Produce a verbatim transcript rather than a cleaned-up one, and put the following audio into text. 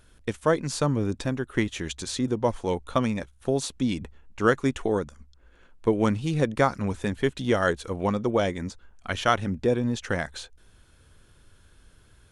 It frightened some of the tender creatures to see the buffalo coming at full speed directly toward them, but when he had gotten within fifty yards of one of the wagons, I shot him dead in his tracks.